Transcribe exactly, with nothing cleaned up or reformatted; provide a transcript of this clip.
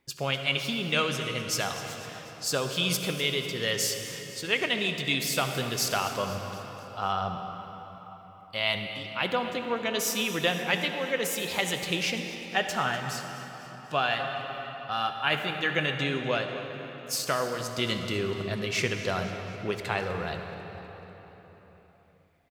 this point, and he knows it himself. So he's committed to this. So they're going to need to do something to stop him. Um, and I don't think we're going to see redemption. I think we're going to see hesitation at times, but uh, I think they're going to do what Star Wars didn't do and they should have done with Kylo Ren.